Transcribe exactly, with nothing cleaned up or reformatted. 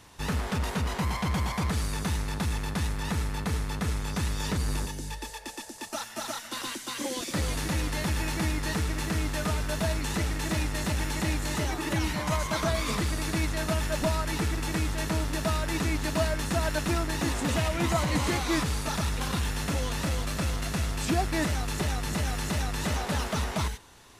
Check it.